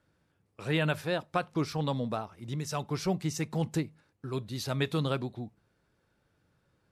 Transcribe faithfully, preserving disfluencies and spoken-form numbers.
Rien à faire, pas de cochon dans mon bar. Il dit, mais c'est un cochon qui sait compter. L'autre dit, ça m'étonnerait beaucoup.